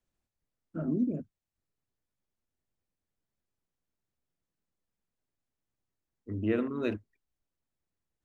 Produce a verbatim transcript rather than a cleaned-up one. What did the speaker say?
Ah, mira. Invierno del...